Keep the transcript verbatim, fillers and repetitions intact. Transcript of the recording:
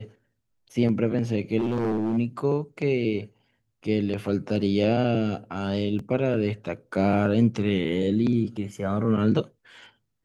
Siempre pensé que lo único que, que le faltaría a él para destacar entre él y Cristiano Ronaldo